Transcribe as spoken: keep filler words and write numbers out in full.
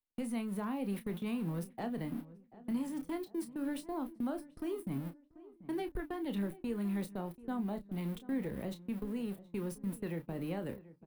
His anxiety for Jane was evident, and his attentions to herself most pleasing, and they prevented her feeling herself so much an intruder as she believed she was considered by the other.